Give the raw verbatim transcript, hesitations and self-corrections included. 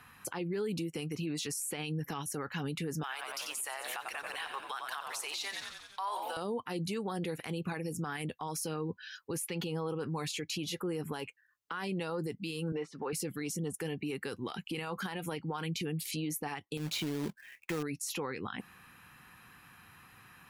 I really do think that he was just saying the thoughts that were coming to his mind, and he said, fuck it, I'm going to have a blunt conversation. Although I do wonder if any part of his mind also was thinking a little bit more strategically of like, I know that being this voice of reason is going to be a good look, you know, kind of like wanting to infuse that into Dorit's storyline.